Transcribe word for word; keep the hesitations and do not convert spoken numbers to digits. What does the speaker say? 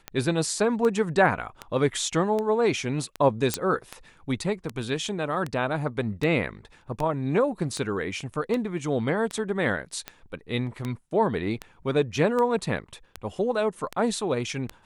is an assemblage of data of external relations of this earth. We take the position that our data have been damned upon no consideration for individual merits or demerits, but in conformity with a general attempt to hold out for isolation